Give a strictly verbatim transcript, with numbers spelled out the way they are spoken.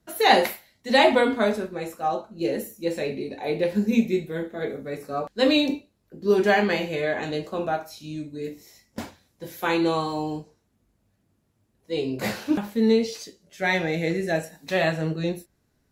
Success. Did I burn part of my scalp? Yes, yes I did. I definitely did burn part of my scalp. Let me blow dry my hair and then come back to you with the final thing. I finished drying my hair. This is as dry as I'm going to.